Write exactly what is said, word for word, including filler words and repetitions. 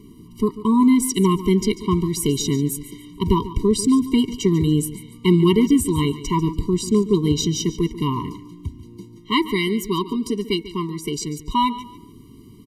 for honest and authentic conversations about personal faith journeys and what it is like to have a personal relationship with God. Hi friends, welcome to the Faith Conversations podcast.